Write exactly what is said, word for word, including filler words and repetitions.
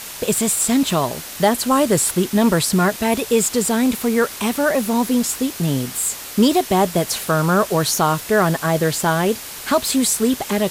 is essential. That's why the Sleep Number Smart Bed is designed for your ever-evolving sleep needs. Need a bed that's firmer or softer on either side? Helps you sleep at a